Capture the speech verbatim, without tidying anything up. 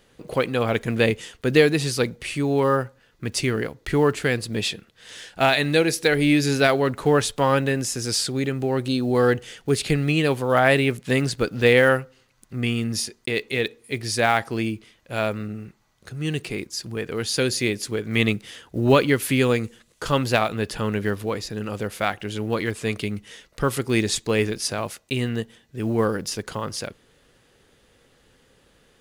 quite know how to convey. But there, this is like pure material, pure transmission. Uh, and notice there he uses that word correspondence as a Swedenborgy word, which can mean a variety of things, but there means it, it exactly um, communicates with or associates with, meaning what you're feeling comes out in the tone of your voice and in other factors, and what you're thinking perfectly displays itself in the words, the concept.